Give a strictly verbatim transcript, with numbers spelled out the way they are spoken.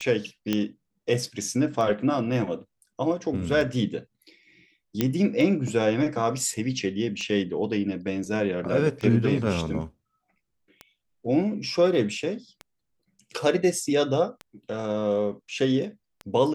şey bir esprisini, farkını anlayamadım. Ama çok hmm. güzel değildi. Yediğim en güzel yemek abi ceviche diye bir şeydi. O da yine benzer yerlerde. Evet, Peru'da duydum ben yemiştim. onu. Onun şöyle bir şey. Karidesi ya da e, şeyi balığı